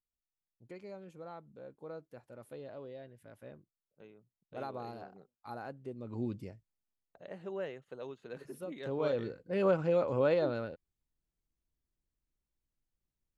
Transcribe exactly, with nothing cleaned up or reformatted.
كده كده مش بلعب كرة احترافية قوي يعني، فا- فاهم. ايوه بلعب ايوه ايوه على أنا- على قد المجهود يعني. هوايه في الاول في الاخر بالظبط، هي هواية هوايه. هي هواية هواية.